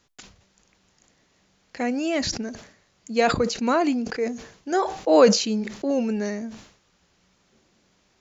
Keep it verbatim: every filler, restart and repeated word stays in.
конечно я хоть маленькая но очень умная